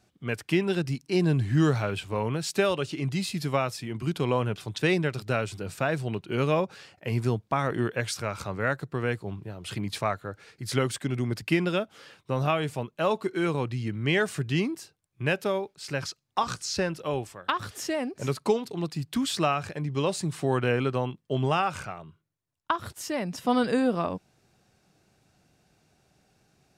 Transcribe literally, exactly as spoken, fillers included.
met kinderen die in een huurhuis wonen. Stel dat je in die situatie een bruto loon hebt van tweeëndertigduizend vijfhonderd euro... en je wil een paar uur extra gaan werken per week... om ja, misschien iets vaker iets leuks te kunnen doen met de kinderen... dan hou je van elke euro die je meer verdient... netto slechts acht cent over. acht cent? En dat komt omdat die toeslagen en die belastingvoordelen dan omlaag gaan. acht cent van een euro?